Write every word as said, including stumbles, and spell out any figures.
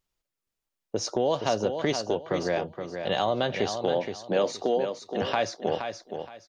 The school has a preschool program, an elementary school, middle school, and high school.